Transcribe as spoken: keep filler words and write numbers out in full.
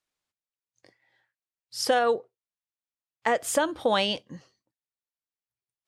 So at some point,